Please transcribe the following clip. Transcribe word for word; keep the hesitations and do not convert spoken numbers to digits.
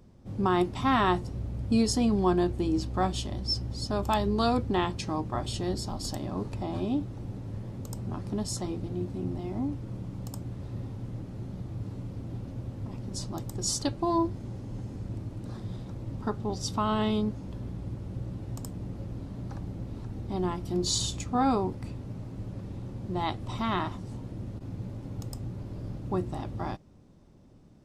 my path using one of these brushes. So if I load natural brushes, I'll say okay. I'm not going to save anything there. I can select the stipple. Purple's fine. And I can stroke that path with that brush.